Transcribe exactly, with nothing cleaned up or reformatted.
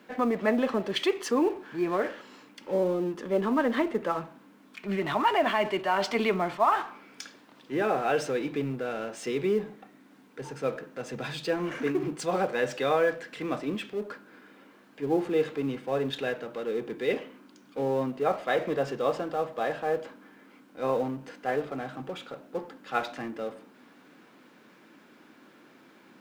Mit männlicher Unterstützung. Jawohl. Und wen haben wir denn heute da? Wen haben wir denn heute da? Stell dir mal vor. Ja, also ich bin der Sebi, besser gesagt der Sebastian, bin zweiunddreißig Jahre alt, komme aus Innsbruck. Beruflich bin ich Fahrdienstleiter bei der ÖBB. Und ja, freut mich, dass ich da sein darf bei euch heute, ja, und Teil von eurem Podcast sein darf.